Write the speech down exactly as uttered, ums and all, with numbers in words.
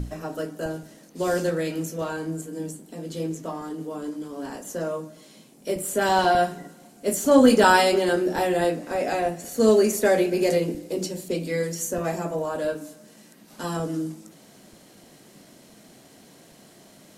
I have like the Lord of the Rings ones, and there's I have a James Bond one and all that. So it's uh, it's slowly dying, and I'm I, I, I slowly starting to get in, into figures. So I have a lot of um,